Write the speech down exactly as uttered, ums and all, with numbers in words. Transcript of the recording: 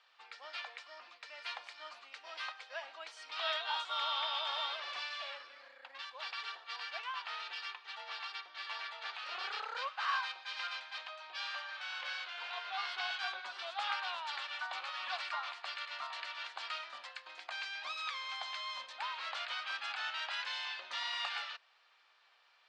Con besos nos dimos, luego hicimos el amor. Qué rico hacíamos. ¡Venga! ¡Rumba! Un aplauso a esta venezolana maravillosa.